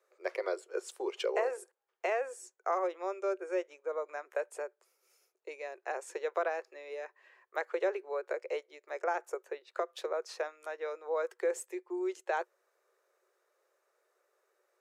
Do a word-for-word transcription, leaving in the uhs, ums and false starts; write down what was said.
Nekem ez, ez furcsa volt. Ez, ez, ahogy mondod, az egyik dolog nem tetszett. Igen, ez, hogy a barátnője, meg hogy alig voltak együtt, meg látszott, hogy kapcsolat sem nagyon volt köztük úgy, tehát